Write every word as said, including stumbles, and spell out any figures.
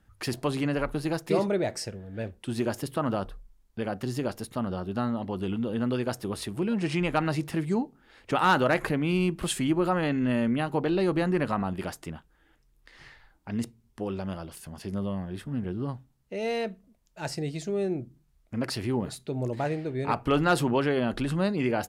Ξέρεις πώς γίνεται κάποιος δικαστής? Ποιον πρέπει να ξέρουμε. Τους δικαστές του ανωτάτου. δεκατρείς δικαστές του ανωτάτου. Ήταν, αποτελούν, ήταν το δικαστικό συμβούλιο και εκείνοι έκαναν interview. Και, α, τώρα έκρεμει προσφυγή που έκαμε μια κοπέλα η οποία την έκαμε δικαστήνα. Αν είναι πολλά μεγάλο θέμα. Θέλεις να το αναλύσουμε και τούτο? Ε, ας συνεχίσουμε να ξεφύγουμε στο μονοπάτι το οποίο είναι. Απλώς να σου πω και να κλείσουμε, οι δικαστές